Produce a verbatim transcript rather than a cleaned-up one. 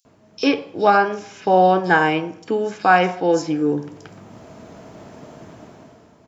eight one four nine two five four zero